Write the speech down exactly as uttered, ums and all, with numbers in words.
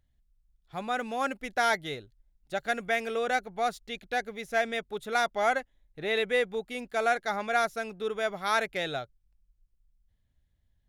हमर मन पिता गेल जखन बैंगलोरक बस टिकटक विषयमे पुछला पर रेलवे बुकिंग क्लर्क हमरा संग दुर्व्यवहार कयलक।